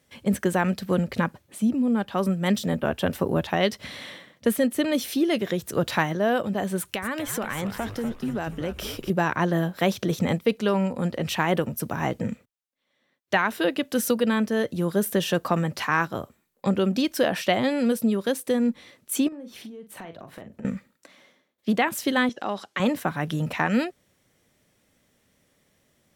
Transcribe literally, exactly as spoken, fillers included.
Insgesamt wurden knapp siebenhunderttausend Menschen in Deutschland verurteilt. Das sind ziemlich viele Gerichtsurteile und da ist es gar nicht so einfach, den Überblick über alle rechtlichen Entwicklungen und Entscheidungen zu behalten. Dafür gibt es sogenannte juristische Kommentare. Und um die zu erstellen, müssen Juristinnen ziemlich viel Zeit aufwenden. Wie das vielleicht auch einfacher gehen kann,